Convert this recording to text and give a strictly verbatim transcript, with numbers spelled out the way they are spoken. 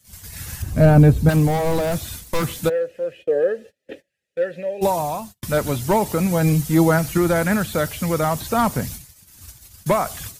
And it's been more or less first there, first served. There's no law that was broken when you went through that intersection without stopping. But